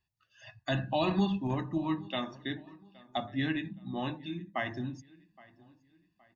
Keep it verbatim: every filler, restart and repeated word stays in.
An almost word-for-word transcript appeared in Monty Python's